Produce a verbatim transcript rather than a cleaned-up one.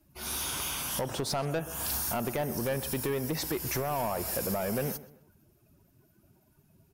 up till sander, and again we're going to be doing this bit dry at the moment.